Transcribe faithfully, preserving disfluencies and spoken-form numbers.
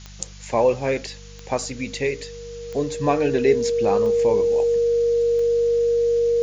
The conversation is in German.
Faulheit, Passivität und mangelnde Lebensplanung vorgeworfen.